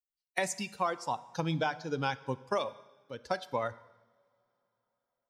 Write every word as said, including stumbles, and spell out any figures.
S D card slot coming back to the MacBook Pro, but Touch Bar.